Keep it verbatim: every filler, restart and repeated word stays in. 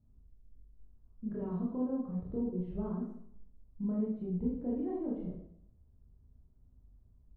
ગ્રાહકોનો ઘટતો વિશ્વાસ મને ચિંતિત કરી રહ્યો છે.